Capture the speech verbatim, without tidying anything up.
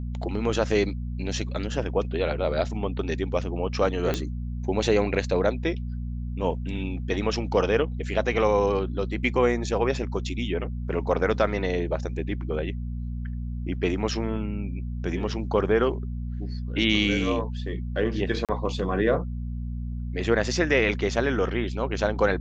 comimos hace, no sé, no sé hace cuánto ya, la verdad, hace un montón de tiempo, hace como ocho años o así. Fuimos allá a un restaurante, no, mmm, pedimos un cordero, que fíjate que lo, lo típico en Segovia es el cochirillo, ¿no? Pero el cordero también es bastante típico de allí. Y pedimos un, pedimos un cordero. Uf, y... Cordero, sí. Hay un sitio que se llama José María. Me suena, ese es el, de, el que salen los Ris, ¿no? Que salen con el